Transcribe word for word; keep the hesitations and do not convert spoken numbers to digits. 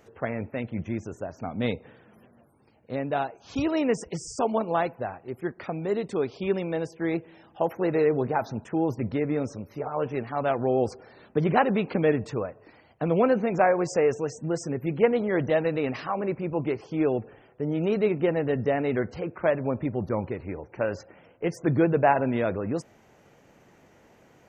praying, thank you, Jesus, that's not me. And uh, healing is, is someone like that. If you're committed to a healing ministry, hopefully they will have some tools to give you and some theology and how that rolls. But you got to be committed to it. And the, one of the things I always say is, listen, if you get in your identity and how many people get healed, then you need to get an identity or take credit when people don't get healed. Because it's the good, the bad, and the ugly. You'll